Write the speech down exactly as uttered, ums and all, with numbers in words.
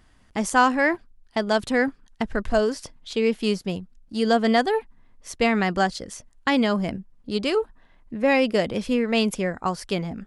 I saw her. I loved her. I proposed. She refused me. You love another? Spare my blushes. I know him. You do? Very good. If he remains here, I'll skin him.